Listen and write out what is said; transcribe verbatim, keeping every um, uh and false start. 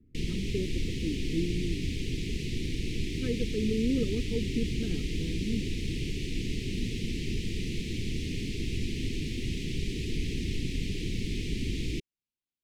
ทำตัวปกติดีใครจะไปรู้หรอว่าเขาคิดแบบนั้น